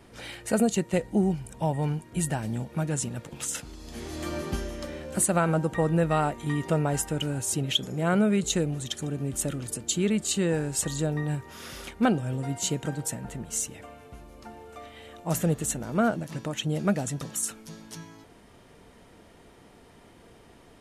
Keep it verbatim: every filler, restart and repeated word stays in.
Saznaćete u ovom izdanju magazina Puls. A sa vama do podneva i ton majstor Siniša Damjanović, muzička urednica Ružica Ćirić, Srđan Manojlović je producent emisije. Ostanite sa nama, dakle počinje magazin Puls.